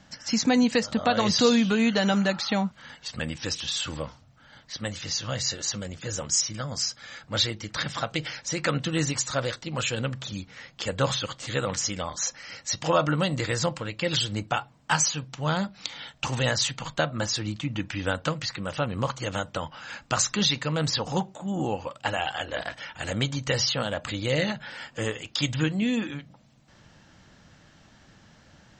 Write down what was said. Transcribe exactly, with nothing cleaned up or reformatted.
S'il se manifeste pas ah, dans le tohu-bohu d'un homme d'action. Il se manifeste souvent. Il se manifeste souvent, il se, se manifeste dans le silence. Moi, j'ai été très frappé. C'est comme tous les extravertis. Moi, je suis un homme qui, qui adore se retirer dans le silence. C'est probablement une des raisons pour lesquelles je n'ai pas, à ce point, trouvé insupportable ma solitude depuis vingt ans, puisque ma femme est morte il y a vingt ans. Parce que j'ai quand même ce recours à la, à la, à la méditation, à la prière, euh, qui est devenu